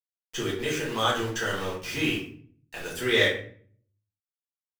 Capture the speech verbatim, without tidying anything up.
to ignition module terminal G and the three A.